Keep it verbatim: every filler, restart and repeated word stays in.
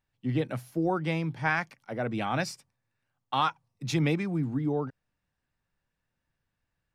You're getting a four-game pack. I got to be honest. Uh, Jim, maybe we reorganize.